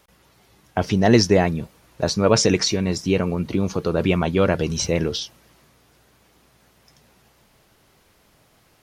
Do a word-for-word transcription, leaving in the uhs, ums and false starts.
A finales de año, las nuevas elecciones dieron un triunfo todavía mayor a Venizelos.